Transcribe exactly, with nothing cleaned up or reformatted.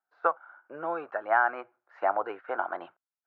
Noi italiani siamo dei fenomeni.